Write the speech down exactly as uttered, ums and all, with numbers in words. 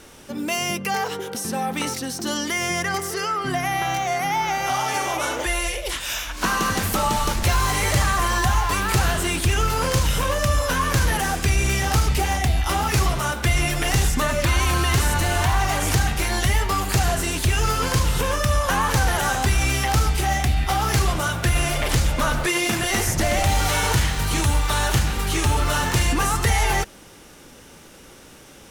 The makeup, I'm sorry, it's just a little too late. Oh, you want me? I forgot it all because of you. I know that I'll be okay. Oh, you want my big mistake? My big mistake. Stuck in limbo because of you. I know that I'll be okay. Oh, you want my big, my big mistake. You my, you my big mistake.